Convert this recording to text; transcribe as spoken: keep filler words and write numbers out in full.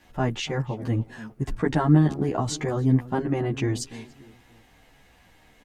shareholding with predominantly Australian fund managers